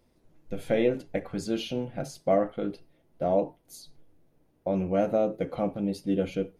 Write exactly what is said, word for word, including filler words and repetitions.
The failed acquisition has sparked doubts on whether the company's leadership